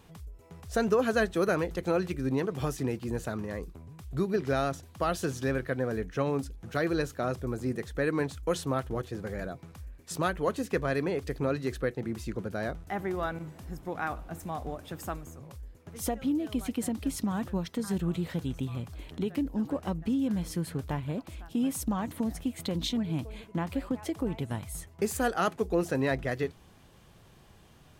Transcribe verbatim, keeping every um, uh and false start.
सन दो हज़ार चौदह में टेक्नोलॉजी की दुनिया में बहुत सी नई चीजें सामने आईं। गूगल ग्लास, पार्सल्स डिलीवर करने वाले ड्रोन्स, ड्राइवरलेस कार्स पे मजीद एक्सपेरिमेंट्स और स्मार्ट वॉचेस वगैरह। स्मार्ट वॉचेस के बारे में एक टेक्नोलॉजी एक्सपर्ट ने बीबीसी को बताया, Everyone has brought out a smart watch of some sort. सभी ने किसी किस्म की स्मार्ट वॉच तो ज़रूरी ख़रीदी है, लेकिन उनको अब भी ये महसूस होता है कि ये स्मार्टफोन्स की एक्सटेंशन है, ना कि खुद से कोई डिवाइस। इस साल आपको कौन सा नया गैजेट